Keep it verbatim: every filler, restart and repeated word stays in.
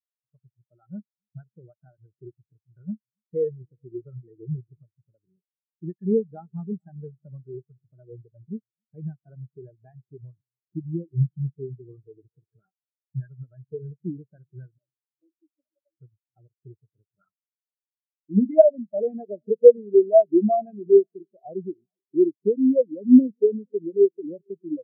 பகுதிகளாக மருத்துவ வட்டாரங்கள் குறிப்பிட்டிருக்கின்றன. சேதங்கள் பற்றிய விவரங்கள் எதுவும் உறுதிப்படுத்தப்படவில்லை. இதற்கிடையே காசாவில் சண்டநிறுத்தம் ஒன்று ஏற்படுத்தப்பட வேண்டும் என்று ஐநா தலைமைச் செயலர் பான் கி மூன் புதிய ஒன்றிணைப்பு ஒன்றை விடுத்திருக்கிறார். நடந்த வன்செயலுக்கு இரு தரப்பினர் அவர் குறிப்பிட்டிருக்கிறார். லிபியாவின் தலைநகர் திரிபோலியில் உள்ள விமான நிலையத்திற்கு அருகில் ஒரு பெரிய எண்ணெய் சேமிப்பு நிலையத்தில் ஏற்பட்டுள்ள